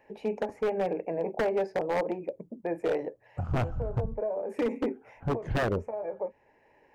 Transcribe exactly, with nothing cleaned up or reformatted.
Chito así en el, en el cuello, eso no abriga, decía ella. Eso lo compraba así, porque claro. Tú sabes, pues,